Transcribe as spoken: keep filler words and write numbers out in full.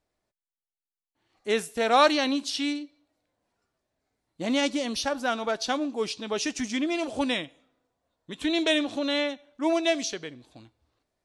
اضطرار یعنی چی؟ یعنی اگه امشب زن و بچه‌مون گشنه باشه چجوری میریم خونه؟ میتونیم بریم خونه؟ رومون نمیشه بریم خونه.